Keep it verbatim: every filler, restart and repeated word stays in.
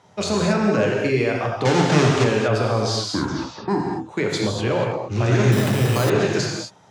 Vad som händer är att de tänker, alltså hans mm, chefsmaterial. Han gör lite